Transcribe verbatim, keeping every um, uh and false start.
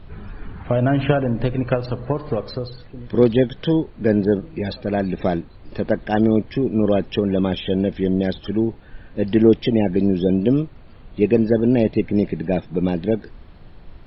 Financial and technical support to access ፕሮጀክቱ ገንዘብ ያስተላልፋል ተጠቃሚዎቹ ኑሯቸውን ለማሸነፍ የሚያስችሉ እድሎችን ያገኙ ዘንድም የገንዘብና የቴክኒክ ድጋፍ በማድረግ